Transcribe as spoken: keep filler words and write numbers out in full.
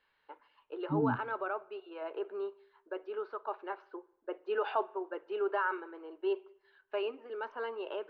اللي هو مم. انا بربي ابني، بديله ثقة في نفسه، بديله حب وبديله دعم من البيت، فينزل مثلا يقابل